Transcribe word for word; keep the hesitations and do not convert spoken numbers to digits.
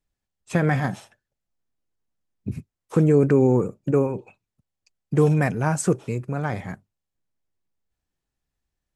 ใช่ไหมฮะคุณยูดูดูดูแมตช์ล่าสุดนี้เมื่อไหร่ฮะ